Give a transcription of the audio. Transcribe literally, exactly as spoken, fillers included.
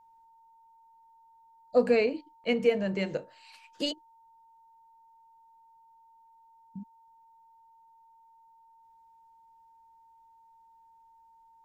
Ok, entiendo, entiendo. Y